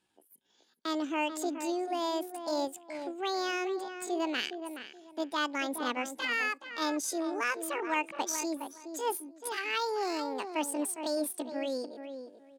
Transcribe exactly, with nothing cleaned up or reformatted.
And her to-do list is crammed to the max. The deadlines never stop, and she loves her work, but she's just dying for some space to breathe.